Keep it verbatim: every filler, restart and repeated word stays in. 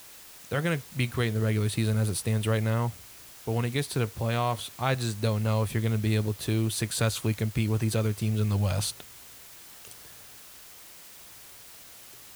they're going to be great in the regular season as it stands right now. But when it gets to the playoffs, I just don't know if you're going to be able to successfully compete with these other teams in the West.